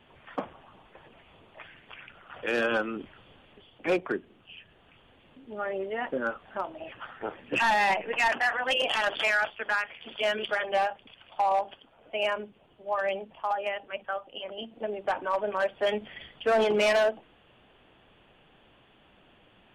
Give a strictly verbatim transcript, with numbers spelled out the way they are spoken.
and Anchorage. You want to use it? Yeah. Help me. All right, we got Beverly, uh, Bear Osterbeck, Jim, Brenda, Paul, Sam, Warren, Talia, myself, Annie. Then we've got Melvin Larson, Julian Manos,